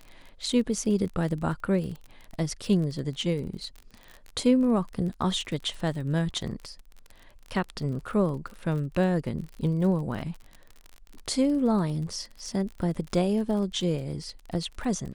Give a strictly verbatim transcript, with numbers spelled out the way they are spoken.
superseded by the Bakri as kings of the Jews, two Moroccan ostrich feather merchants, Captain Krog from Bergen in Norway, two lions sent by the Dey of Algiers as presents